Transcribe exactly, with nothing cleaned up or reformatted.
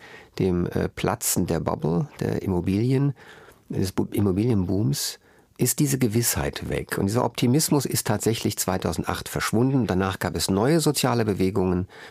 dem äh, Platzen der Bubble, der Immobilien, des Immobilienbooms, ist diese Gewissheit weg. Und dieser Optimismus ist tatsächlich zweitausendacht verschwunden. Danach gab es neue soziale Bewegungen,